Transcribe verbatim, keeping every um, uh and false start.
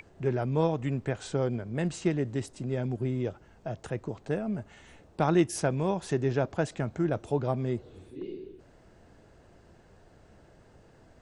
de la mort d'une personne, même si elle est destinée à mourir à très court terme, parler de sa mort, c'est déjà presque un peu la programmer.